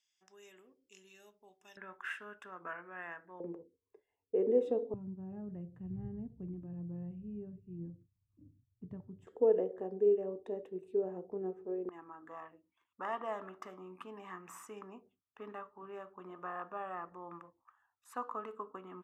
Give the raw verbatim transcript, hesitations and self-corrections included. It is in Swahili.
Bweru iliyopo upande wa kushoto wa barabara ya Bongo. Endesha kwa angalau dakika nane kwenye barabara hiyo hiyo. Itakuchukua dakika mbili au tatu ikiwa hakuna foleni ya magari. Baada ya mita nyingine hamsini, penda kulia kwenye barabara ya Bombo. Soko liko kwenye